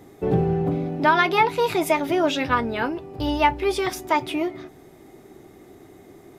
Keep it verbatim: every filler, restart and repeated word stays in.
Dans la galerie réservée aux géraniums, il y a plusieurs statues